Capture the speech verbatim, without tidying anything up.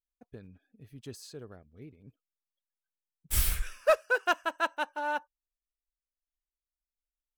happen if you just sit around waiting.